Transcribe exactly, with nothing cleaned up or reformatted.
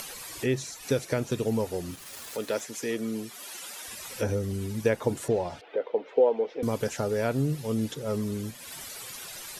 ist das Ganze drumherum. Und das ist eben ähm, der Komfort. Der Komfort muss immer besser werden und ähm,